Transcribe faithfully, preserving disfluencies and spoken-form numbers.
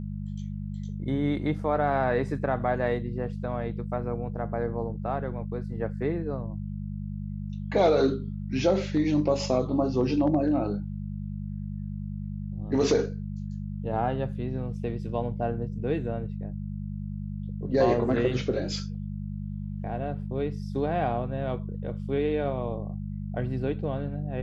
E, e fora esse trabalho aí de gestão aí, tu faz algum trabalho voluntário, alguma coisa assim, já fez ou não? Cara, já fiz no passado, mas hoje não mais nada. E Hum. você? Já, já fiz um serviço voluntário nesses dois anos, cara. Eu E aí, como é que foi a tua pausei, experiência? cara, foi surreal, né? Eu, eu fui ó, aos dezoito anos, né?